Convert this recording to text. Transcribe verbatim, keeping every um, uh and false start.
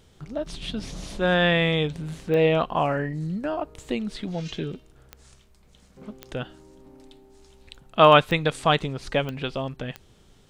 let's just say there are not things you want to... What the... Oh, I think they're fighting the scavengers, aren't they?